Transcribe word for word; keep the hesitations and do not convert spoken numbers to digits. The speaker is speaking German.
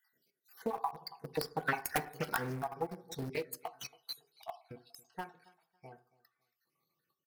Vor Ort gibt es bereits eine Vereinbarung zum Netzabschluss auf Möglichkeit her.